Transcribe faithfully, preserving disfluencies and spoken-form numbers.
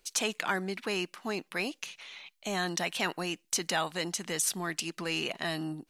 to take our midway point break, and I can't wait to delve into this more deeply and